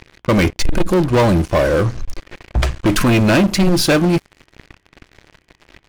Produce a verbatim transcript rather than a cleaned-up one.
from a typical dwelling fire between nineteen seventy